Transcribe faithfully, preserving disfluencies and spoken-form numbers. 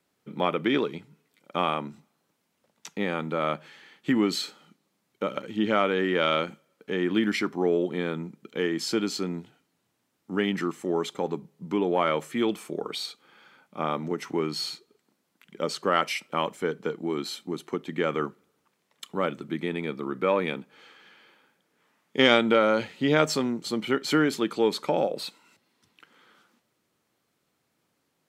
Matabele, um, and uh, he was uh, he had a uh, a leadership role in a citizen ranger force called the Bulawayo Field Force, um, which was a scratch outfit that was was put together right at the beginning of the rebellion. And uh, he had some some seriously close calls.